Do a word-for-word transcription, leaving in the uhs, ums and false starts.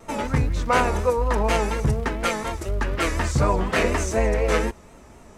reach my goal. So they say.